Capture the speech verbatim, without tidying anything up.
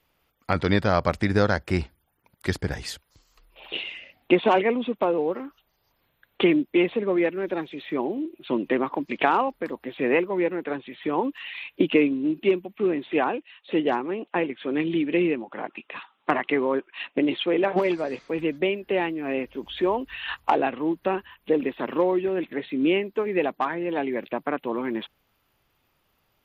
Antonieta, a partir de ahora, ¿qué? ¿Qué esperáis? Que salga el usurpador, que empiece el gobierno de transición, son temas complicados, pero que se dé el gobierno de transición y que en un tiempo prudencial se llamen a elecciones libres y democráticas, para que Venezuela vuelva después de veinte años de destrucción a la ruta del desarrollo, del crecimiento y de la paz y de la libertad para todos los venezolanos.